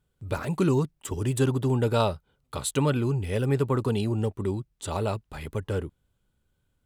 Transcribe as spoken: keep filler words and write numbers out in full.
బ్యాంకులో చోరీ జరుగుతూ ఉండగా కస్టమర్లు నేల మీద పడుకొని ఉన్నప్పుడు చాలా భయపడ్డారు.